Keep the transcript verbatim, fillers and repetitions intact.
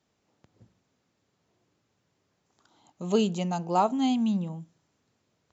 выйди на главное меню